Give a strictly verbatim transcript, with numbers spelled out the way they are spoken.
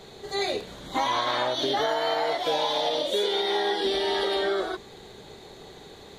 Three. Happy birthday to you.